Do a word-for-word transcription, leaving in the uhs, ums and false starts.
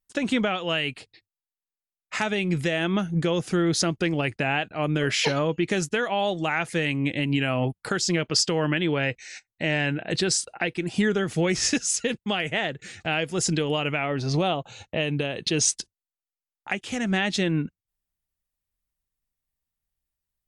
thinking about like having them go through something like that on their show, because they're all laughing and, you know, cursing up a storm anyway. And I just, I can hear their voices in my head. Uh, I've listened to a lot of hours as well. And uh, just, I can't imagine